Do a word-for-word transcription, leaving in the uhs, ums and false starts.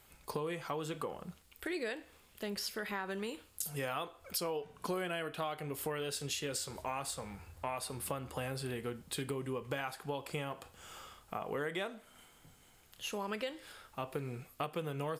Chloe, how is it going? Pretty good. Thanks for having me. Yeah. So Chloe and I were talking before this, and she has some awesome, awesome fun plans today. Go to go do a basketball camp. Uh, where again? Shawamigan. Up in up in the north